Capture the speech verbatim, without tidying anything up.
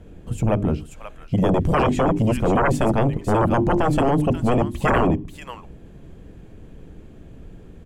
sur la plage. Il y a des projections qui disent qu'en deux mille cinquante, on va potentiellement se retrouver les pieds dans l'eau.